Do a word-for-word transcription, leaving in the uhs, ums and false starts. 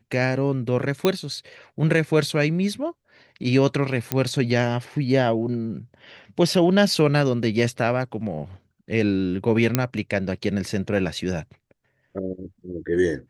quedaron dos refuerzos, un refuerzo ahí mismo y otro refuerzo ya fui a un, pues a una zona donde ya estaba como el gobierno aplicando aquí en el centro de la ciudad. Ah, bueno, qué bien.